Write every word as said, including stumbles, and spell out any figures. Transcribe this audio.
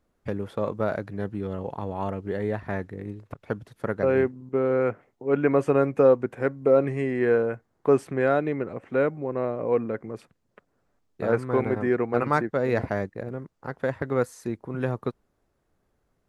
حلو، سواء بقى اجنبي او أو عربي، اي حاجه. ايه انت بتحب تتفرج على ايه؟ طيب آه، قول لي مثلا انت بتحب انهي آه، قسم يعني من الافلام وانا اقول لك مثلا. يا عايز عم انا كوميدي انا معاك رومانسي في اي بتاع. حاجه، انا معاك في اي حاجه بس يكون ليها قصه.